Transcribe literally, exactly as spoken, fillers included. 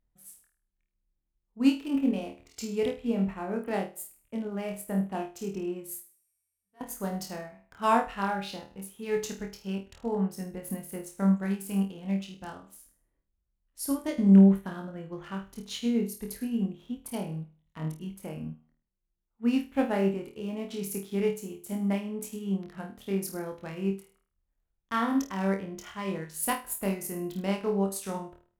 We can connect to European power grids in less than thirty days. This winter, Car Powership is here to protect homes and businesses from rising energy bills, so that no family will have to choose between heating and eating. We've provided energy security to nineteen countries worldwide, and our entire six thousand megawatt strong